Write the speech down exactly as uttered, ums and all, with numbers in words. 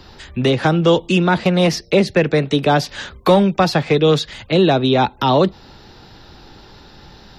dejando imágenes esperpénticas con pasajeros en la vía A ocho.